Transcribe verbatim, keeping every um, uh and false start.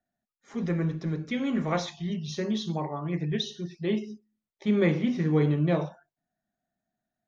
Ffudem n tmetti i nebɣa seg yidisan-is merra, idles, tutlayt, timagit d wayen-nniḍen.